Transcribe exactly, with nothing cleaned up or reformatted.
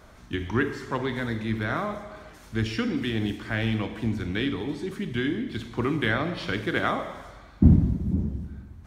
Your grip's probably going to give out. There shouldn't be any pain or pins and needles. If you do, just put them down, shake it out.